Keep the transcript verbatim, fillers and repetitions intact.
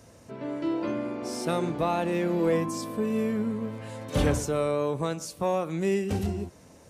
Somebody waits for you, kiss her once for me.